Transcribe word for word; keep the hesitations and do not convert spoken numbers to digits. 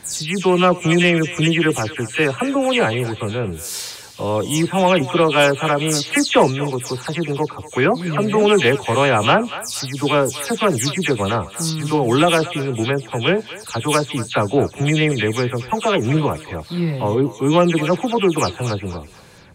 지지도나 국민의힘의 분위기를 봤을 때 한동훈이 아니고서는 어, 이 상황을 이끌어갈 사람이 실제 없는 것도 사실인 것 같고요. 한동훈을 내걸어야만 지지도가 최소한 유지되거나 지지도가 올라갈 수 있는 모멘텀을 가져갈 수 있다고 국민의힘 내부에서 평가가 있는 것 같아요. 어, 의원들이나 후보들도 마찬가지인 것 같아요.